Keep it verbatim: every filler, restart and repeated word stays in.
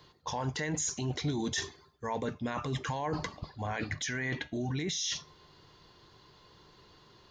Contents include Robert Mapplethorpe, Margaret Urlich,